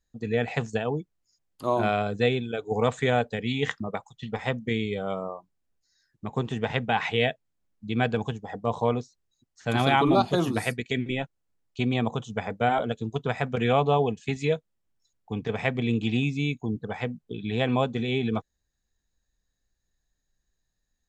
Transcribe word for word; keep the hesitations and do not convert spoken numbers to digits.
اللي هي الحفظ قوي. اه. آه زي الجغرافيا، تاريخ، ما بقى- كنتش بحب آه ما كنتش بحب احياء، دي ماده ما كنتش بحبها خالص. ثانويه عشان عامه كلها ما كنتش حفظ. بحب كيمياء، كيمياء ما كنتش بحبها، لكن كنت بحب الرياضه والفيزياء. كنت بحب الانجليزي، كنت بحب اللي هي المواد اللي ايه اللي ما